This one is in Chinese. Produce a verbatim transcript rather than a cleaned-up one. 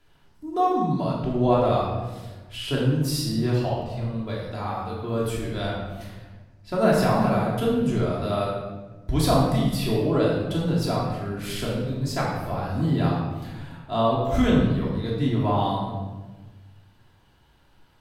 那么多的神奇好听伟大的歌曲，现在想起来真觉得不像地球人，真的像是神灵下凡一样。呃 Queen 有一个地方